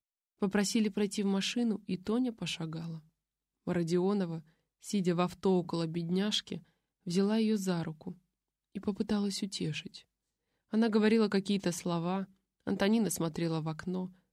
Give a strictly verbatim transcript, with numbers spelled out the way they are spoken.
Попросили пройти в машину, и Тоня пошагала. Родионова, сидя в авто около бедняжки, взяла ее за руку и попыталась утешить. Она говорила какие-то слова, Антонина смотрела в окно,